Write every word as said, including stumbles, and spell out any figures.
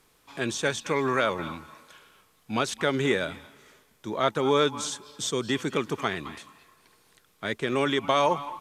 ancestral realm must come here to utter words so difficult to find. I can only bow